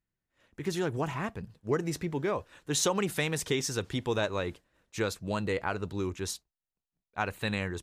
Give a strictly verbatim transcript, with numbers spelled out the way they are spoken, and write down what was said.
Because you're like, what happened? Where did these people go? There's so many famous cases of people that like just one day out of the blue, just out of thin air, just